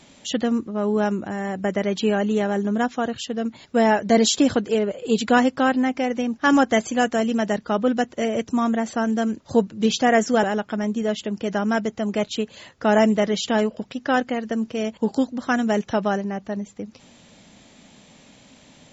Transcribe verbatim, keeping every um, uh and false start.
شدم و او هم به درجه عالی اول نمره فارغ شدم و در رشته خود هیچگاه کار نکردیم. اما تحصیلات عالی ما در کابل به اتمام رساندم. خب بیشتر از او علاقمندی داشتم که ادامه بدم، گرچه کارم در رشته حقوقی کار کردم که حقوق بخوانم ولی تا بالا نتونستم.